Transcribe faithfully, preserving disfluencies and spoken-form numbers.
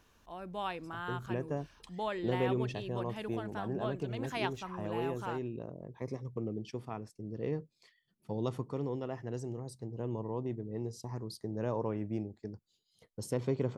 อ๋อบ่อยมากค่ะหนู ثلاثة บ่นلا แล้ว بقى บ่น مش อีก عارفين บ่น نروح ให้ทุก فين คนฟัง وبعدين บ่น จน الأماكن ไม่มี هناك ใครอ إيه ยาก مش ฟังหนูแล้ว حيوية ค่ะ زي ال الحاجات اللي إحنا كنا بنشوفها على إسكندرية فوالله فكرنا قلنا لا إحنا لازم نروح إسكندرية المرة دي بما إن الساحل وإسكندرية قريبين وكده بس هي الفكرة في